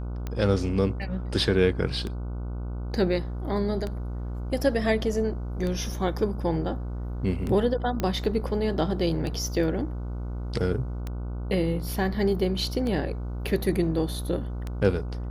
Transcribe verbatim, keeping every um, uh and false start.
En azından Evet. dışarıya karşı. Tabii, anladım. Ya tabii herkesin görüşü farklı bu konuda. Hı hı. Bu arada ben başka bir konuya daha değinmek istiyorum. Evet. Ee, sen hani demiştin ya kötü gün dostu. Evet.